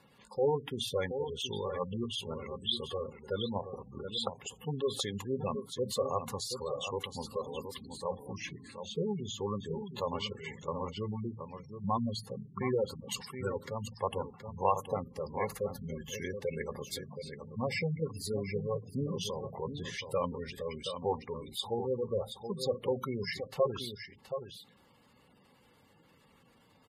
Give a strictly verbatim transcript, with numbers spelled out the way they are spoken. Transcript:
ყოველთვის საინტერესო რადიოს სმენელობისა და ტელემაყურებლებს თუნდაც იმ დღიდან როცა ათას ცხრაასი ოთხმოცდაოთხ წლის ზაფხულში სეულის ოლიმპიურ თამაშებში გამარჯვებული მამასთან პირად მსხვილთან ბატონთან ვახტანგთან ერთად მიიწვია ტელეგადაცემა. მას შემდეგ ზეუჟება დინოზავრების დამრეშტავის სპორტული ცხოვრება და თუმცა ტოკიოში თავის თავის